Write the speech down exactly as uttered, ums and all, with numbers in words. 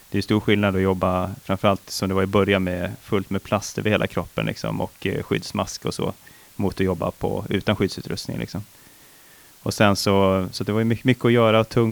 det är stor skillnad att jobba, framförallt som det var i början med fullt med plast över hela kroppen liksom, och eh, skyddsmask och så, mot att jobba på utan skyddsutrustning liksom. Och sen så, så det var ju mycket, mycket att göra, tung,